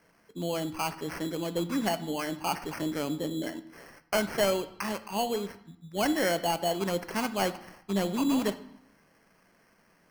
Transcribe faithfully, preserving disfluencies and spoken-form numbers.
more imposter syndrome, or they do have more imposter syndrome than men. And so I always wonder about that. You know, it's kind of like, you know, we need a